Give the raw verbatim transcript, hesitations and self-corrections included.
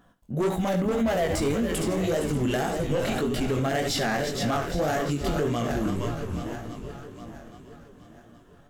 Guok maduong' marateng' tugo gi adhula mokiko kido marachar, makwar gi kido mambulu.